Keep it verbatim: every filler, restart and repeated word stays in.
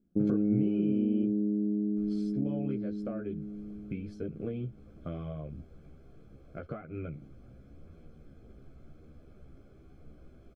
for me, slowly has started decently. Um, I've gotten